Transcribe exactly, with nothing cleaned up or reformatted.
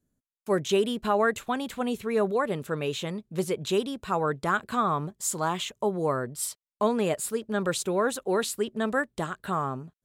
For J D Power twenty twenty-three award information, visit j d power dot com slash awards. Only at Sleep Number stores or sleep number dot com.